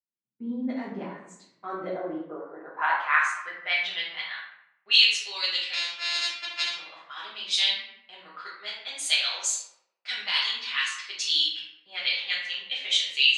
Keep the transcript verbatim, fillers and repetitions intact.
been a guest on the Elite Recruiter podcast with Benjamin Mena. We explore the transformation of automation in recruitment and sales, combating task fatigue, and enhancing efficiencies.